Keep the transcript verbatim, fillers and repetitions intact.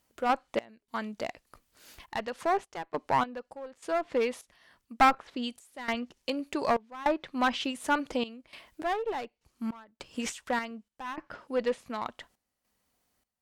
brought them on deck. At the first step upon the cold surface, Buck's feet sank into a white, mushy something very like mud. He sprang back with a snort.